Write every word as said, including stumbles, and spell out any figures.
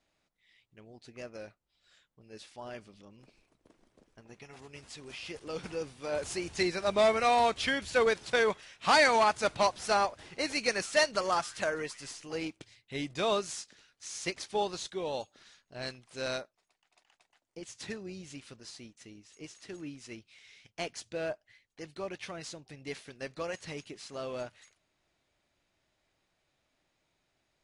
You know, all together, when there's five of them, and they're going to run into a shitload of uh, C Ts at the moment. Oh, Tubester with two. Hiawatha pops out. Is he going to send the last terrorist to sleep? He does. six four the score. And uh, it's too easy for the C Ts. It's too easy. Expert, they've got to try something different. They've got to take it slower.